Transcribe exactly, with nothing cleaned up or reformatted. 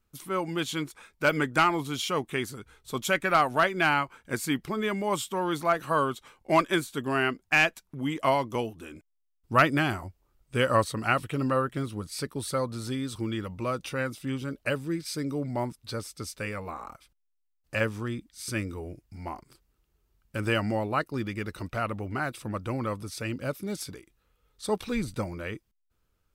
filled missions that McDonald's is showcasing. So check it out right now and see plenty of more stories like hers on Instagram at We Are Golden. Right now, there are some African Americans with sickle cell disease who need a blood transfusion every single month just to stay alive. Every single month. And they are more likely to get a compatible match from a donor of the same ethnicity. So please donate.